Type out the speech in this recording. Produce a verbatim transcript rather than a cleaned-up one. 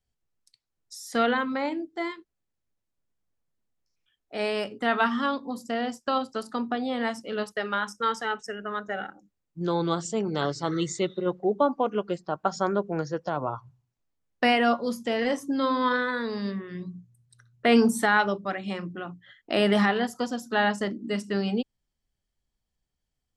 Solamente eh, trabajan ustedes dos, dos compañeras, y los demás no hacen absolutamente nada. No, no hacen nada, o sea, ni se preocupan por lo que está pasando con ese trabajo. Pero ustedes no han pensado, por ejemplo, eh, dejar las cosas claras de- desde un inicio.